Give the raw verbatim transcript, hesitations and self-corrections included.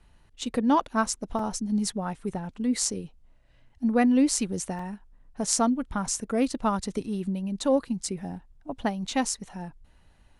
She could not ask the parson and his wife without Lucy, and when Lucy was there, her son would pass the greater part of the evening in talking to her or playing chess with her.